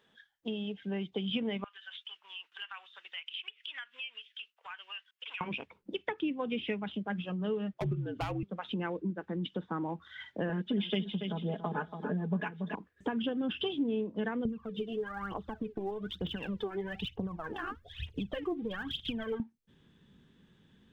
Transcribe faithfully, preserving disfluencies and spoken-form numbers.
i w tej zimnej wody ze studni wlewały sobie do jakiejś miski, na dnie miski kładły pieniążek. I w takiej wodzie się właśnie także myły, obmywały i to właśnie miało im zapewnić to samo, czyli szczęście, zdrowie oraz bogactwo. Także mężczyźni rano wychodzili na ostatnie połowy, czy też ewentualnie na jakieś polowania i tego dnia ścinano